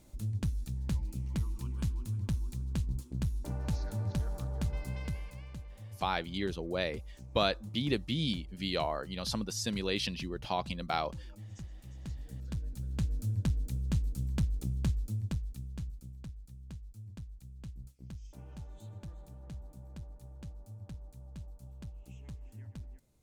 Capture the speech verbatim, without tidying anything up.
Five years away. But B two B V R, you know, some of the simulations you were talking about,